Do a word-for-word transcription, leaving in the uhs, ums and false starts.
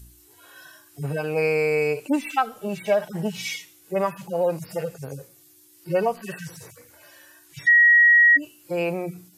אבל אי אפשר להישאר אדיש למה שקורה בסרט הזה. זה לא צריך לספק.